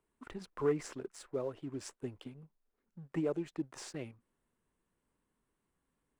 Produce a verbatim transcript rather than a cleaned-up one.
his bracelets while he was thinking. The others did the same.